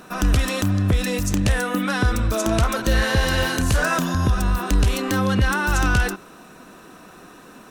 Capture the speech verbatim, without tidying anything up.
Feel it, feel it, and remember I'm a dancer in our night.